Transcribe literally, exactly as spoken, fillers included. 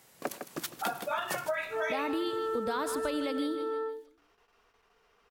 ॾाढी उदास पई लॻी।